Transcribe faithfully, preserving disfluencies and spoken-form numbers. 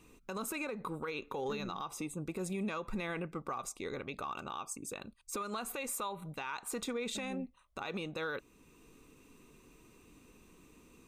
Unless they get a great goalie mm. in the offseason, because you know Panarin and Bobrovsky are going to be gone in the offseason. So unless they solve that situation, mm-hmm. I mean, they're...